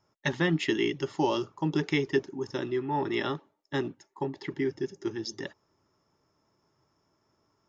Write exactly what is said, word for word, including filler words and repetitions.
Eventually the fall complicated with a pneumonia and contributed to his death.